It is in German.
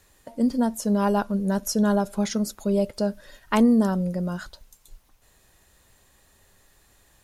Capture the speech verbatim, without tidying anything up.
internationaler und nationaler Forschungsprojekte einen Namen gemacht.